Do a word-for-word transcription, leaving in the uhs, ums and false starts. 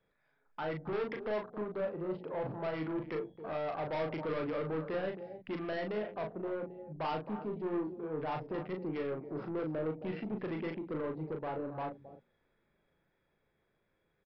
I don't talk to the rest of my root about ecology, और बोलते हैं कि मैंने अपने बाकी के जो रास्ते थे ठीक है उसमें मैंने किसी भी तरीके की इकोलॉजी के बारे में बात